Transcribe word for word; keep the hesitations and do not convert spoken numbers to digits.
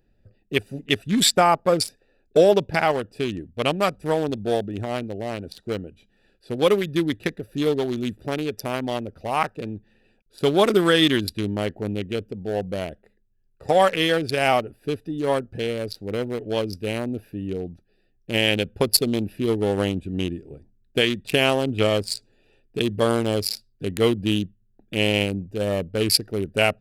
If if you stop us, all the power to you. But I'm not throwing the ball behind the line of scrimmage. So what do we do? We kick a field goal. We leave plenty of time on the clock. And so what do the Raiders do, Mike, when they get the ball back? Carr airs out a fifty-yard pass, whatever it was, down the field, and it puts them in field goal range immediately. They challenge us. They burn us. They go deep. And uh, basically at that